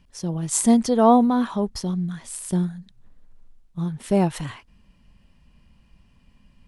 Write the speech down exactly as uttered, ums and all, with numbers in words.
So I centered all my hopes on my son, on Fairfax.